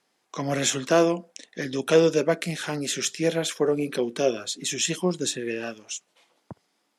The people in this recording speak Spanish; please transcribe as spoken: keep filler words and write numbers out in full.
Como resultado, el ducado de Buckingham y sus tierras fueron incautadas y sus hijos desheredados.